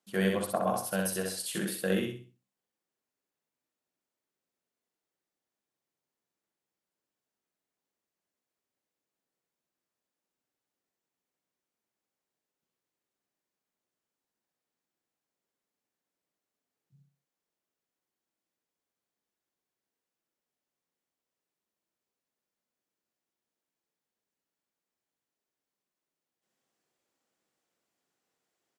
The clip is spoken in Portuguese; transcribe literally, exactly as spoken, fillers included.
que eu ia gostar bastante de assistir isso daí.